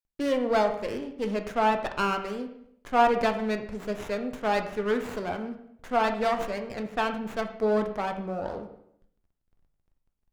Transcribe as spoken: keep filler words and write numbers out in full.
Being wealthy, he had tried the army, tried a government position, tried Jerusalem, tried yachting, and found himself bored by them all.